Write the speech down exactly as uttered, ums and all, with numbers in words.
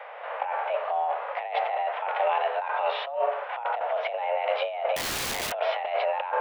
Practică creștere foarte mare de la consum, foarte puțină energie din resursele regenerabile.